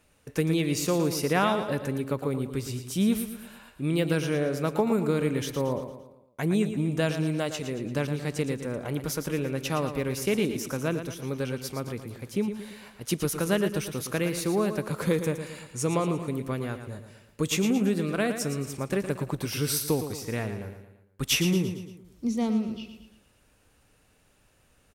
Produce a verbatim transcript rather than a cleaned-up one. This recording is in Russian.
Это не веселый сериал, это никакой не позитив. Мне даже знакомые говорили, что они даже не начали, даже не хотели это. Они посмотрели начало первой серии и сказали то, что мы даже это смотреть не хотим. А типа сказали то, что, скорее всего, это какая-то замануха непонятная. Почему людям нравится смотреть на какую-то жестокость реально? Почему? Не знаю.